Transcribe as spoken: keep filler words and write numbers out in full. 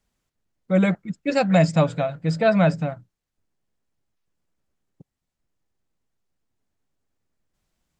पहले किसके साथ मैच था उसका, किसके साथ मैच था?